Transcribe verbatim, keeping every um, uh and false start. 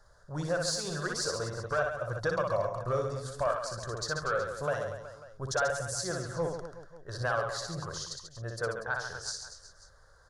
We have seen recently the breath of a demagogue blow these sparks into a temporary flame, which I sincerely hope is now extinguished in its own ashes.